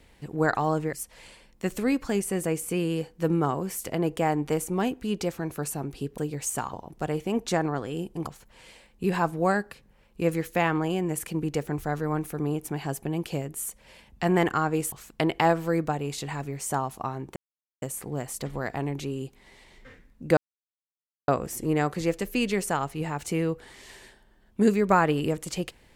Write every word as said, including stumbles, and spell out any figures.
where all of your... The three places I see the most, and again, this might be different for some people, yourself, but I think generally, you have work, you have your family, and this can be different for everyone. For me, it's my husband and kids, and then obviously, and everybody should have yourself on this list of where energy goes, you know, because you have to feed yourself, you have to move your body, you have to take